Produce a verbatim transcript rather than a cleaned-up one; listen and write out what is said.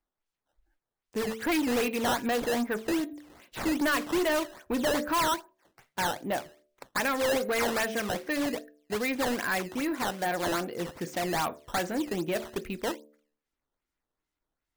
This crazy lady not measuring her food. She's not keto. We better call. Uh, no. I don't really weigh or measure my food. The reason I do have that around is to send out presents and gifts to people.